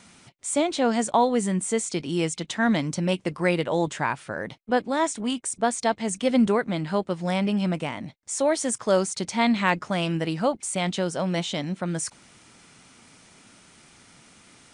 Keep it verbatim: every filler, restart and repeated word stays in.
Sancho has always insisted he is determined to make the grade at Old Trafford, but last week's bust-up has given Dortmund hope of landing him again. Sources close to Ten Hag claim that he hoped Sancho's omission from the squad